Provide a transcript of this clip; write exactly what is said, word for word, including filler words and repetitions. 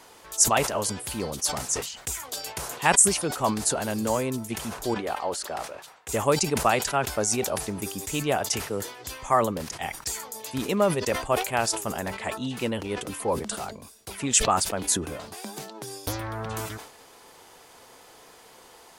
zweitausendvierundzwanzig. Herzlich willkommen zu einer neuen Wikipedia-Ausgabe. Der heutige Beitrag basiert auf dem Wikipedia-Artikel Parliament Act. Wie immer wird der Podcast von einer K I generiert und vorgetragen. Viel Spaß beim Zuhören.